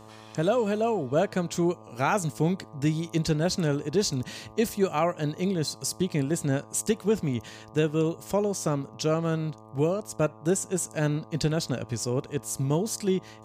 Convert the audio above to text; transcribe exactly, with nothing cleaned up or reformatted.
Hello, hello, welcome to Rasenfunk, the international edition. If you are an English-speaking listener, stick with me. There will follow some German words, but this is an international episode. It's mostly